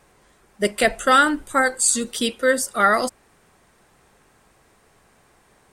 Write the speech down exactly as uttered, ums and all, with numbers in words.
The Capron Park zookeepers are also